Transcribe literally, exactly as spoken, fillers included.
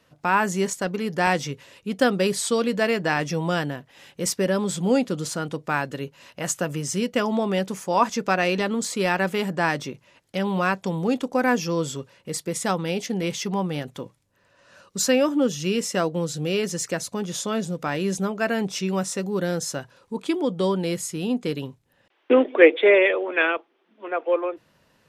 paz e estabilidade e também solidariedade humana. Esperamos muito do Santo Padre. Esta visita é um momento forte para ele anunciar a verdade. É um ato muito corajoso, especialmente neste momento. O Senhor nos disse há alguns meses que as condições no país não garantiam a segurança. O que mudou nesse ínterim? Dunque, c'è una, una volontà.